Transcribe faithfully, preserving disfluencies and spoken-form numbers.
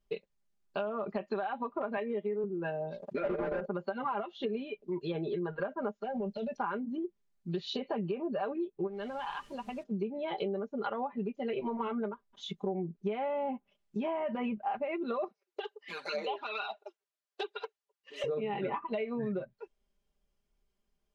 اه كانت بقى فقرة تانية غير ال- لا لا المدرسة. بس أنا ما أعرفش ليه، يعني المدرسة نفسها مرتبطة عندي بالشتاء الجامد قوي. وإن أنا بقى أحلى حاجة في الدنيا إن مثلا أروح البيت ألاقي ماما عاملة محشي كرنب. ياه، ياه ده يبقى فاهم له لا الدفا بقى. بالظبط يعني كده. أحلى يوم ده.